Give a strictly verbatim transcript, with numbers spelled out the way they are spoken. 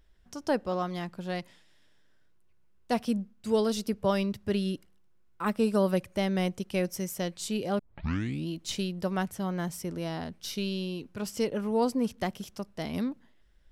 Toto je podľa mňa akože taký dôležitý point pri akejkoľvek téme týkajúcej sa či el gé bé té, či domáceho násilia, či proste rôznych takýchto tém,